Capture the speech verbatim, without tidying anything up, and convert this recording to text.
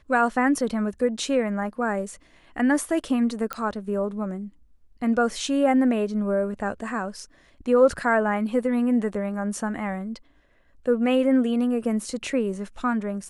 Ralph answered him with good cheer in like wise, and thus they came to the cot of the old woman. And both she and the maiden were without the house, the old carline hithering and thithering on some errand, the maiden leaning against a tree as if pondering